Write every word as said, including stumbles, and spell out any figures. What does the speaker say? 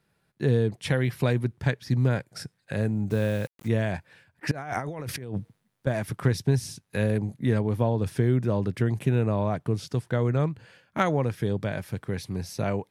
uh, cherry flavoured Pepsi Max. And uh, yeah, cause I, I want to feel better for Christmas, um, you know, with all the food, all the drinking and all that good stuff going on. I want to feel better for Christmas. So